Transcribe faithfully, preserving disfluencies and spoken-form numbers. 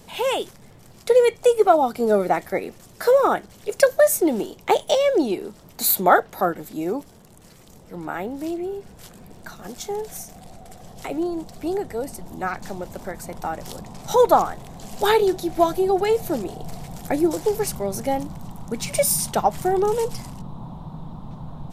Hey! Don't even think about walking over that grave. Come on, you have to listen to me. I am you. The smart part of you. Your mind, maybe? Conscience? I mean, being a ghost did not come with the perks I thought it would. Hold on! Why do you keep walking away from me? Are you looking for squirrels again? Would you just stop for a moment?